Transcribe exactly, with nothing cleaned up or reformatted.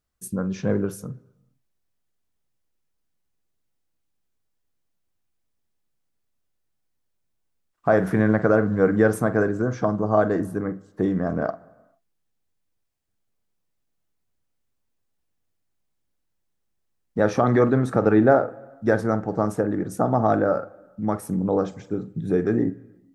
gibisinden düşünebilirsin. Hayır, finaline kadar bilmiyorum. Yarısına kadar izledim. Şu anda hala izlemekteyim yani. Ya şu an gördüğümüz kadarıyla gerçekten potansiyelli birisi ama hala maksimumuna ulaşmış düzeyde değil.